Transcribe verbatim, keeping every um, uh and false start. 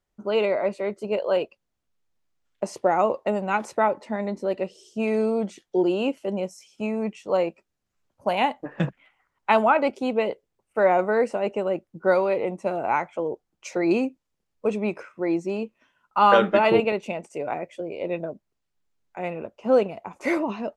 later, I started to get like a sprout, and then that sprout turned into like a huge leaf and this huge like plant. I wanted to keep it forever so I could like grow it into an actual tree, which would be crazy. Um, but cool. I didn't get a chance to. I actually ended up, I ended up killing it after a while.